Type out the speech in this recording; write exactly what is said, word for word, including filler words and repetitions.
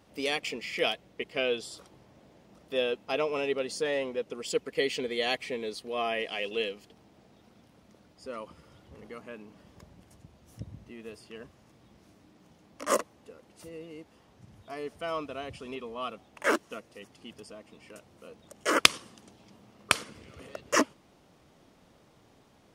the action shut, because the I don't want anybody saying that the reciprocation of the action is why I lived. So I'm going to go ahead and do this here. Duct tape. I found that I actually need a lot of duct tape to keep this action shut, but